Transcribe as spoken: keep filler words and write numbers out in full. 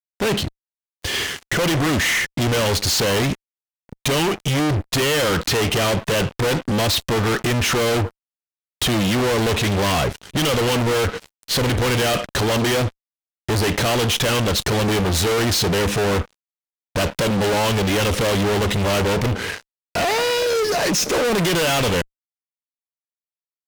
Thank you. Cody Bruch emails to say, don't you dare take out that Brent Musburger intro to You Are Looking Live. You know, the one where somebody pointed out Columbia is a college town. That's Columbia, Missouri, so therefore that doesn't belong in the N F L You Are Looking Live Open. I, I still want to get it out of there.